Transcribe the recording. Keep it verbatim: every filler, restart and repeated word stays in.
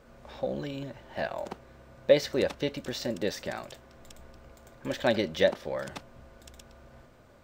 Holy hell. Basically a fifty percent discount. How much can I get Jet for?